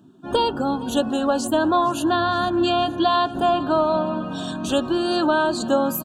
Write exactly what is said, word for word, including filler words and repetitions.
Tego, że byłaś zamożna, nie dlatego, że byłaś do